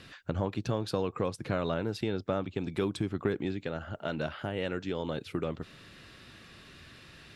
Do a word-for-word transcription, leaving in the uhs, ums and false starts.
and honky tonks all across the Carolinas. He and his band became the go-to for great music and a, and a high energy all night throwdown.